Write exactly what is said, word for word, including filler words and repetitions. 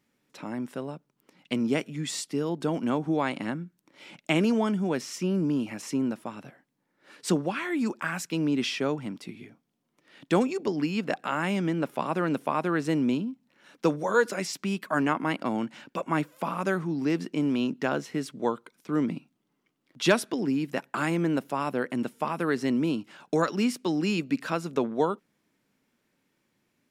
Time, Philip? And yet you still don't know who I am? Anyone who has seen me has seen the Father. So why are you asking me to show him to you? Don't you believe that I am in the Father and the Father is in me? The words I speak are not my own, but my Father who lives in me does his work through me. Just believe that I am in the Father and the Father is in me, or at least believe because of the work